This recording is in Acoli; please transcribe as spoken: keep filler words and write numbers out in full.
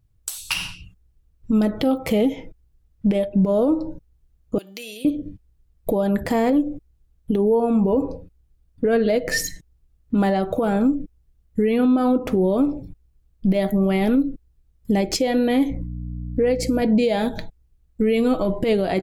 Matoke, dek bor, odir, kwon kal, luwombo, rolex, malakwang, ringo ma otwo, dek ngwen, lacene, rec madiyak, ringo opego